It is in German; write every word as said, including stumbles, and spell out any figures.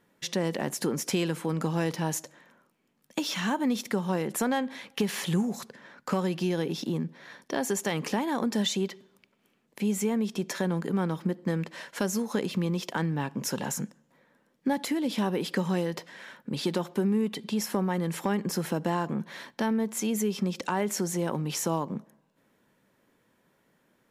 gestellt, als du ins Telefon geheult hast. Ich habe nicht geheult, sondern geflucht, korrigiere ich ihn. Das ist ein kleiner Unterschied. Wie sehr mich die Trennung immer noch mitnimmt, versuche ich mir nicht anmerken zu lassen. Natürlich habe ich geheult, mich jedoch bemüht, dies vor meinen Freunden zu verbergen, damit sie sich nicht allzu sehr um mich sorgen.